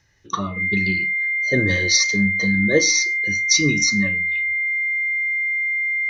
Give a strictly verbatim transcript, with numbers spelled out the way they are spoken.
Yeqqar belli tamhest n tlemmast d tin yettnernin.